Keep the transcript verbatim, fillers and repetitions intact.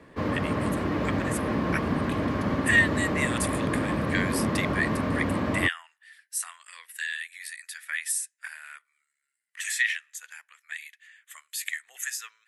any other weaponism advocated. And then the article kind of goes deeper into breaking down some of the user interface um, decisions that Apple have made, from skeuomorphism